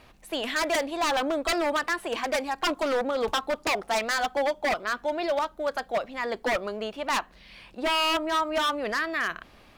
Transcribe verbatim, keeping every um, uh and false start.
สี่ห้าเดือนที่แล้วแล้วมึงก็รู้มาตั้งสี่ห้าเดือนที่แล้วตอนกูรู้มึงรู้ปะกูตกใจมากแล้วกูก็โกรธมากกูไม่รู้ว่ากูจะโกรธพี่นัทหรือโกรธมึงดีที่แบบยอมยอมยอมอยู่นั่นน่ะ